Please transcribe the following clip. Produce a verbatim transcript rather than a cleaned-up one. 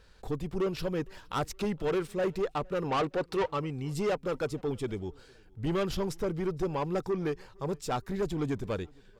ক্ষতিপূরণ সমেত আজকেই পরের ফ্লাইটে আপনার মালপত্র আমি নিজে আপনার কাছে পৌঁছে দেব। বিমান সংস্থার বিরুদ্ধে মামলা করলে আমার চাকরিটা চলে যেতে পারে।